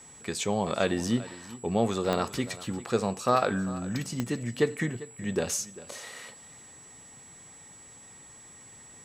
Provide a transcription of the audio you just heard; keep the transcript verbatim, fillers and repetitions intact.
question, euh, allez-y. Au moins, vous aurez un article qui vous présentera l'utilité du calcul du D A S.